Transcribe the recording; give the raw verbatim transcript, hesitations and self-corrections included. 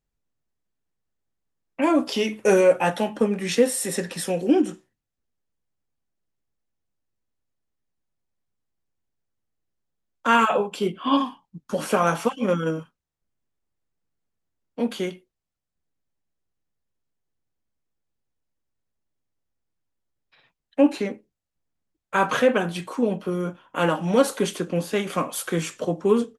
Ah, ok. Euh, attends, pommes duchesse, c'est celles qui sont rondes? Ah, ok. Oh, pour faire la forme, euh, ok. Ok. Après, bah, du coup, on peut. Alors, moi, ce que je te conseille, enfin, ce que je propose,